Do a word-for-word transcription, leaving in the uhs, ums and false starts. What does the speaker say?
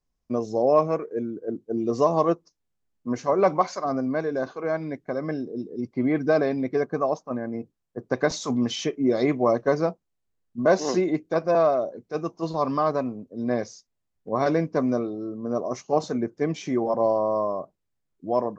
من الظواهر ال- ال- اللي ظهرت. مش هقول لك بحثا عن المال الى اخره، يعني من الكلام ال- ال- الكبير ده، لان كده كده اصلا يعني التكسب مش شيء يعيب وهكذا. بس مم. ابتدى ابتدت تظهر معدن الناس. وهل انت من ال... من الاشخاص اللي بتمشي ورا ورا